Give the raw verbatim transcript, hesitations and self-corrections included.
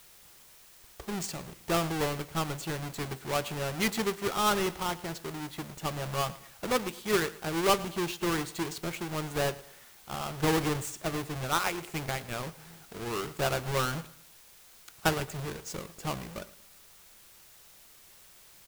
Please tell me down below in the comments here on YouTube. If you're watching it on YouTube, if you're on a podcast, go to YouTube and tell me I'm wrong. I'd love to hear it. I love to hear stories too, especially ones that uh, go against everything that I think I know or that I've learned. I'd like to hear it, so tell me. But